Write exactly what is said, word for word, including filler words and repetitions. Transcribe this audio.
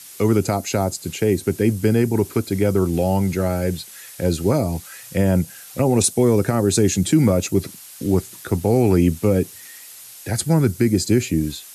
over-the-top shots to chase, but they've been able to put together long drives as well. And I don't want to spoil the conversation too much with, with Kaboly, but that's one of the biggest issues